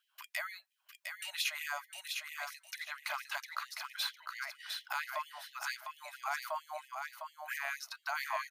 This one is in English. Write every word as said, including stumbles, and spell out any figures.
every every industry have industry has three different kinds of customers, right? iPhone, iPhone, iPhone, iPhone has the diehard